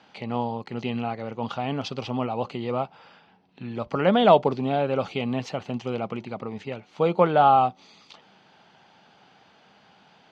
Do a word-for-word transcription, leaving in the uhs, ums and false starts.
que no, que no tienen nada que ver con Jaén. Nosotros somos la voz que lleva los problemas y las oportunidades de los jiennenses al centro de la política provincial. Fue con la